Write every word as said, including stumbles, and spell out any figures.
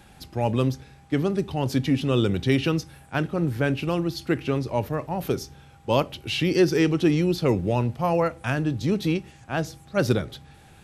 problems given the constitutional limitations and conventional restrictions of her office. But she is able to use her one power and duty as president.